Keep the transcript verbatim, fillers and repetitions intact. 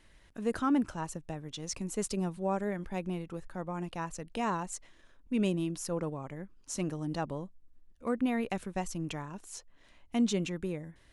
Of the common class of beverages consisting of water impregnated with carbonic acid gas, we may name soda water, single and double, ordinary effervescing draughts, and ginger beer.